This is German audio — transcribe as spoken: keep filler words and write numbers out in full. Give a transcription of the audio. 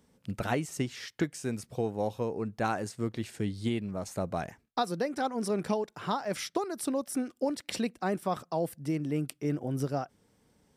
dreißig Stück sind es pro Woche und da ist wirklich für jeden was dabei. Also denkt dran, unseren Code H F Stunde zu nutzen und klickt einfach auf den Link in unserer